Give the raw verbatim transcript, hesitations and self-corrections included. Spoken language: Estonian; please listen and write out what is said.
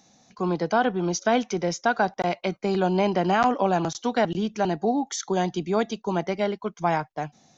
Antibiootikumide tarbimist vältides tagate, et teil on nende näol olemas tugev liitlane puhuks, kui antibiootikume tegelikult vajate.